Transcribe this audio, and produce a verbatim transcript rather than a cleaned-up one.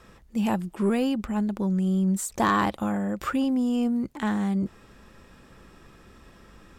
They have great brandable names that are premium and